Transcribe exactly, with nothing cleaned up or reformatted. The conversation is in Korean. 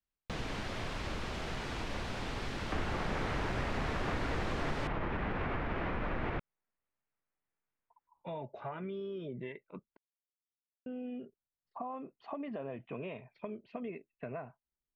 어, 괌이 이제 어떤 섬, 섬이잖아, 일종의. 섬, 섬이잖아.